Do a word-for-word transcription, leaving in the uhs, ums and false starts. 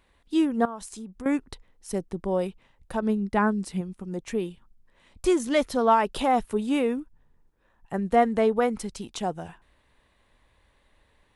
"You nasty brute," said the boy, coming down to him from the tree. "'Tis little I care for you." And then they went at each other.